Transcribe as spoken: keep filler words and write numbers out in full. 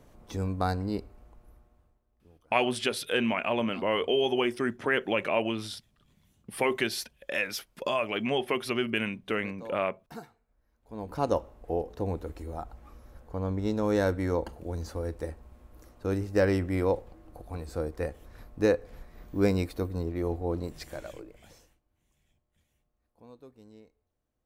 順番に I was just in my element, bro, all the way through prep. Like, I was focused as fuck, like, more focused I've ever been in during, uh... この角を研ぐときは、この右の親指をここに添えて、それで左指をここに添えて、で、上に行くときに両方に力を入れます。この時に